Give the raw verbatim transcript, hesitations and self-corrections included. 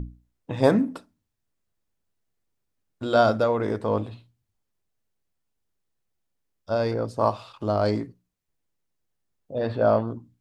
هند. لا، دوري ايطالي. ايوه صح، لعيب. ماشي يا عم.